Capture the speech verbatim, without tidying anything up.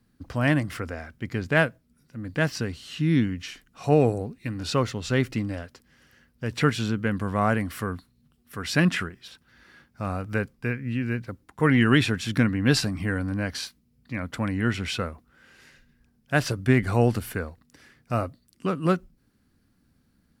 planning for that, because that, I mean, that's a huge hole in the social safety net that churches have been providing for for centuries. Uh, that that, you, that, according to your research, is going to be missing here in the next, you know, twenty years or so. That's a big hole to fill. Uh, let, let